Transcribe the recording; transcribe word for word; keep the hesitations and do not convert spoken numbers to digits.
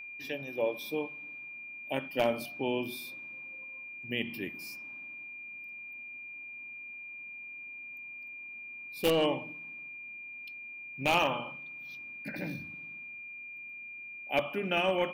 is also a transpose matrix. So now, up to now, what